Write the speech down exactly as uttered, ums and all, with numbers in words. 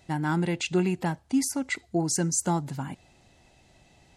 namreč do leta tisoč osemsto dvajset.